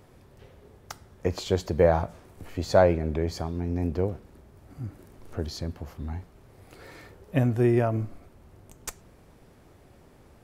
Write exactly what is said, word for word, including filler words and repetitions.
it's just about, if you say you're going to do something, then do it. Hmm. Pretty simple for me. And the um,